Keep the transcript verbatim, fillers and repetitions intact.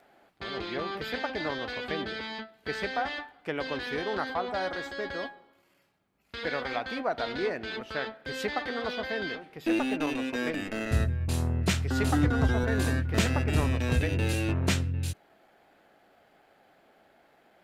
Bueno, yo que sepa que no nos ofende, que sepa que lo considero una falta de respeto, pero relativa también, o sea, que sepa que no nos ofende, que sepa que no nos ofende, que sepa que no nos ofende, que sepa que no nos ofende.